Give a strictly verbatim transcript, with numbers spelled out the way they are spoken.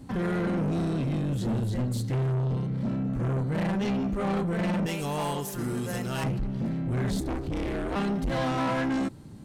who uses it still. Programming, programming all through the night. We're stuck here until our new